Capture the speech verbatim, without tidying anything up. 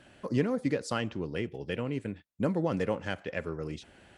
You know, if you get signed to a label, they don't even number one, they don't have to ever release